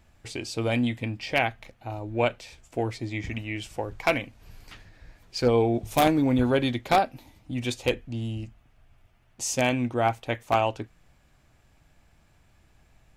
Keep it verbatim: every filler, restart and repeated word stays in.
forces. So then you can check uh, what forces you should use for cutting. So finally, when you're ready to cut, you just hit the send GraphTech file to